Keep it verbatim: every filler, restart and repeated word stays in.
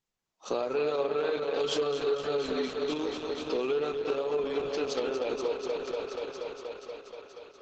Jarrera horrek oso azalenak ditu toleranteago bihurtzen zarelako.